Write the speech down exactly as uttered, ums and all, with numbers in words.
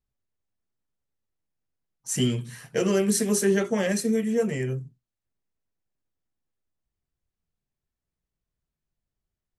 Sim. Eu não lembro se você já conhece o Rio de Janeiro.